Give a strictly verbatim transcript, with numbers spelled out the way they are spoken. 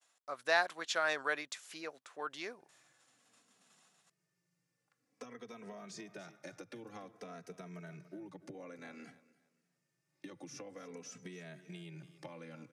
of that which I am ready to feel toward you. Tarkoitan vaan sitä, että turhauttaa, että tämmönen ulkopuolinen joku sovellus vie niin paljon